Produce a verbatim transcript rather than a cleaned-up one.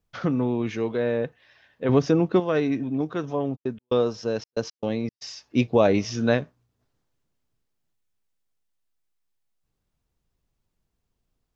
no jogo é, é você nunca vai, nunca vão ter duas é, sessões iguais, né?